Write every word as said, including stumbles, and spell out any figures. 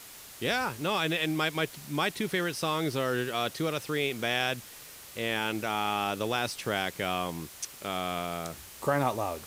Yeah, no, and and my my, my two favorite songs are uh, Two Out of Three Ain't Bad, and uh, the last track, um, uh, Crying Out Loud.